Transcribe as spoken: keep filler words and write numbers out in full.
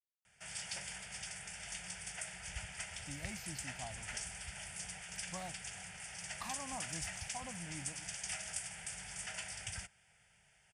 the A C C title game. But I don't know, there's part of me that